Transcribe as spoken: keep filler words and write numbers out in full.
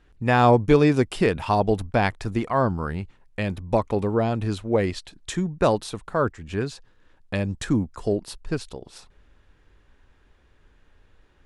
Now Billy the Kid hobbled back to the armory and buckled around his waist two belts of cartridges and two Colt's pistols.